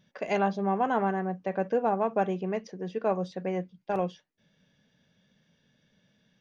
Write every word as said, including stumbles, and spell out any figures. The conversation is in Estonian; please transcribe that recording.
elas oma vanavanematega Tõva Vabariigi metsade sügavusse peidetud talus.